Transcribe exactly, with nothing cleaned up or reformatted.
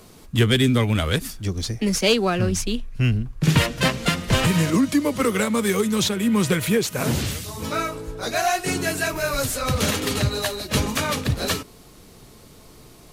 ¿Yo meriendo alguna vez? Yo qué sé. No sé, igual mm. hoy sí. Mm-hmm. En el último programa de hoy nos salimos del fiesta.